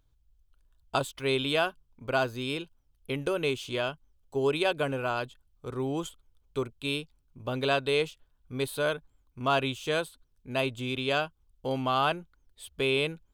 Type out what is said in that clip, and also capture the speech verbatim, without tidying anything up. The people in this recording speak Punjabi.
ਆਸਟ੍ਰੇਲੀਆ, ਬ੍ਰਾਜ਼ੀਲ, ਇੰਡੋਨੇਸ਼ੀਆ, ਕੋਰੀਆ ਗਣਰਾਜ, ਰੂਸ, ਤੁਰਕੀ, ਬੰਗਲਾਦੇਸ਼, ਮਿਸਰ, ਮਾਰੀਸ਼ਸ, ਨਾਈਜੀਰੀਆ, ਓਮਾਨ, ਸਪੇਨ